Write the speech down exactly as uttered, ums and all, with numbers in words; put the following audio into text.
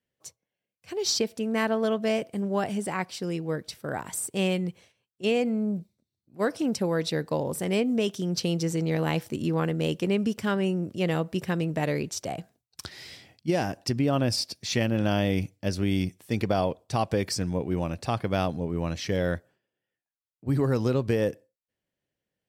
kind of shifting that a little bit and what has actually worked for us in, in working towards your goals and in making changes in your life that you want to make and in becoming, you know, becoming better each day. Yeah. To be honest, Shannon and I, as we think about topics and what we want to talk about, what we want to share, we were a little bit